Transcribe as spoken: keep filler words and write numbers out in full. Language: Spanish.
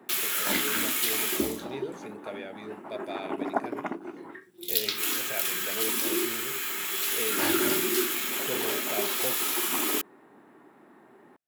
había nacido en Estados Unidos y nunca había habido un papa americano, eh, o sea, americano de Estados Unidos, eh, como tampoco